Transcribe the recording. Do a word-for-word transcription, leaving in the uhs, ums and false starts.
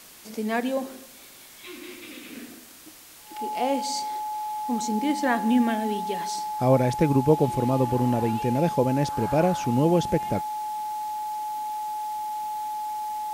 escenario que es como sentirse las mil maravillas. Ahora este grupo, conformado por una veintena de jóvenes, prepara su nuevo espectáculo.